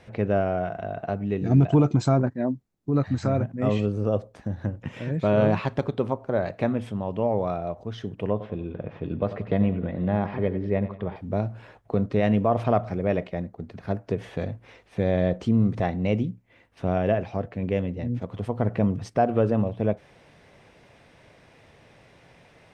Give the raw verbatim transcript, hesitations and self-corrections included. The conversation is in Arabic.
كده آه، قبل يا عم ال طولك مساعدك يا عم، طولك مساعدك اه ماشي. بالظبط. ماشي اه. فحتى كنت بفكر اكمل في الموضوع واخش بطولات في ال- في الباسكت، يعني بما انها حاجه لذيذه يعني كنت بحبها. كنت يعني بعرف العب، خلي بالك يعني كنت دخلت في في تيم بتاع النادي. فلا الحوار كان جامد يعني، مم. فكنت بفكر اكمل، بس تعرف بقى زي ما قلت لك